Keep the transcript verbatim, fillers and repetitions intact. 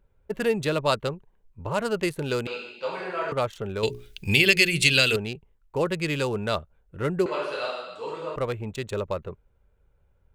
Catherine జలపాతం భారతదేశంలోని తమిళనాడు రాష్ట్రంలో నీలగిరి జిల్లాలోని కోటగిరిలో ఉన్న రెండు వరుసల జోరుగా ప్రవహించే జలపాతం.